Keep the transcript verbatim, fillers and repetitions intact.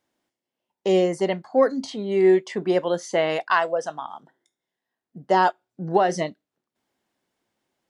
Is it important to you to be able to say, I was a mom? That wasn't